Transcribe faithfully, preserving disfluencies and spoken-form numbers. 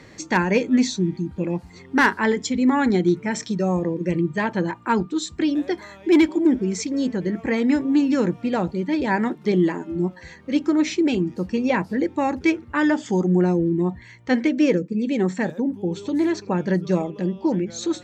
stare nessun titolo, ma alla cerimonia dei Caschi d'Oro organizzata da Autosprint viene comunque insignito del premio miglior pilota italiano dell'anno, riconoscimento che gli apre le porte alla Formula uno, tant'è vero che gli viene offerto un posto nella squadra Jordan come sostituto